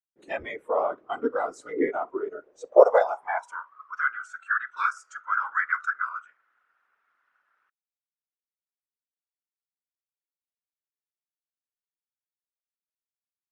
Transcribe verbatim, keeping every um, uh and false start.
Cam A Frog, underground swing gate operator, supported by LiftMaster with our new Security Plus two point oh radio technology.